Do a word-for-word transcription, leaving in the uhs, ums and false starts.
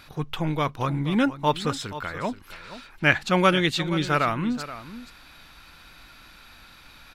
고통과 번민은 없었을까요? 네, 정관용의 지금 이 사람